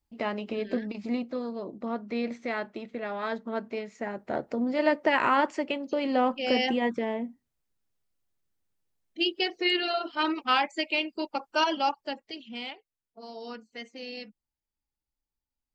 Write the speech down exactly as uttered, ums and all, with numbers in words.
मिटाने के लिए, तो हुँ। बिजली तो बहुत देर से आती, फिर आवाज बहुत देर से आता, तो मुझे लगता है आठ सेकंड को ही ठीक लॉक कर है। दिया जाए। ठीक है फिर अ, हम आठ सेकेंड को पक्का लॉक करते हैं। और वैसे